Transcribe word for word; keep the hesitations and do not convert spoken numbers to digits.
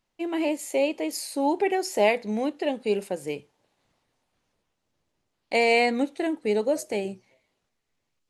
Tem uma receita e super deu certo, muito tranquilo fazer. É muito tranquilo, eu gostei.